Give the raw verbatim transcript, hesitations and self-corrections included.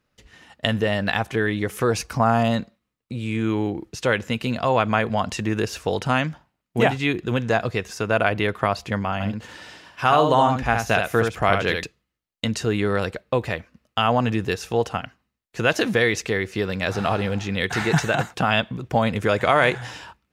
And then after your first client, you started thinking, oh, I might want to do this full time. When yeah. did you, when did that, okay, so that idea crossed your mind. How, How long, long past that, that first project, project until you were like, okay, I want to do this full time? Because that's a very scary feeling as an audio engineer to get to that time point. If you're like, all right,